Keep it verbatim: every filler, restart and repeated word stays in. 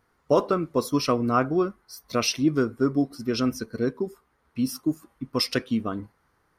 "Potem posłyszał nagły, straszliwy wybuch zwierzęcych ryków, pisków i poszczekiwań."